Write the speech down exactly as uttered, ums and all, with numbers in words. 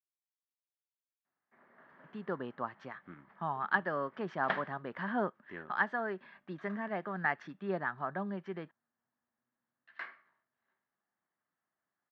猪都袂大只，吼、嗯，啊，就介绍无通袂较好，啊，所以伫庄脚来讲，若饲猪的人吼，拢会即、這个。